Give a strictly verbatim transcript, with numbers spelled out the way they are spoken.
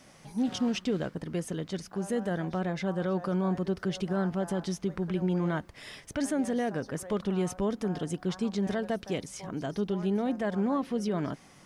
Nici nu știu dacă trebuie să le cer scuze, dar îmi pare așa de rău că nu am putut câștiga în fața acestui public minunat. Sper să înțeleagă că sportul e sport, într-o zi câștigi, într-alta pierzi. Am dat totul din noi, dar nu a fost ziua noastră.